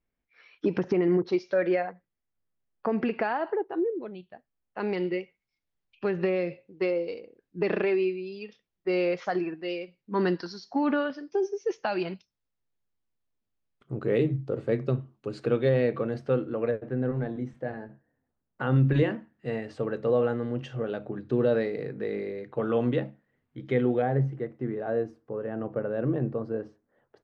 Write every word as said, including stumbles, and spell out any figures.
Y pues tienen mucha historia complicada, pero también bonita, también de, pues de, de, de revivir, de salir de momentos oscuros, entonces está bien. Ok, perfecto. Pues creo que con esto logré tener una lista amplia, eh, sobre todo hablando mucho sobre la cultura de, de Colombia y qué lugares y qué actividades podría no perderme. Entonces,